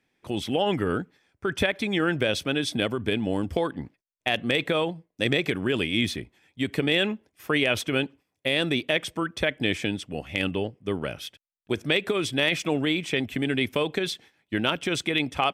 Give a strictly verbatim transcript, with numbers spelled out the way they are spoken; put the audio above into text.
longer, protecting your investment has never been more important. At Maaco, they make it really easy. You come in, free estimate, and the expert technicians will handle the rest. With Maaco's national reach and community focus, you're not just getting top